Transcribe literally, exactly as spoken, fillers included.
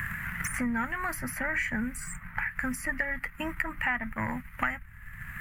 Synonymous assertions are considered incompatible by